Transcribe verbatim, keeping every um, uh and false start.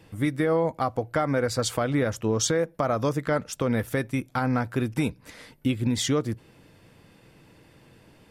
Βίντεο από κάμερες ασφαλείας του ΟΣΕ παραδόθηκαν στον εφέτη ανακριτή. Η γνησιότητα